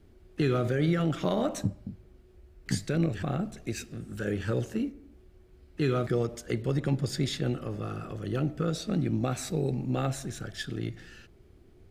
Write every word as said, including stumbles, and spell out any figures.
You got a very young heart. External heart is very healthy. You have got a body composition of a, of a young person. Your muscle mass is actually